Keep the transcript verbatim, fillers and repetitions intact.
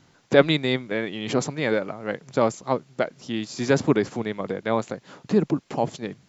family name and initial something like that lah right so I was out but he she just put his full name out there then I was like do you have to put Prof's name